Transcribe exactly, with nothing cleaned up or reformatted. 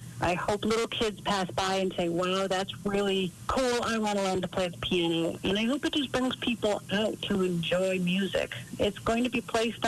I hope little kids pass by and say, wow, that's really cool. I want to learn to play the piano. And I hope it just brings people out to enjoy music. It's going to be placed